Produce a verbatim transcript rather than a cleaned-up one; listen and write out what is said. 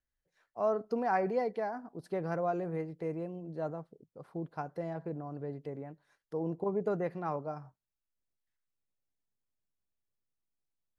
और तुम्हें आइडिया है क्या, उसके घर वाले वेजिटेरियन ज्यादा फूड खाते हैं या फिर नॉन वेजिटेरियन? तो उनको भी तो देखना होगा।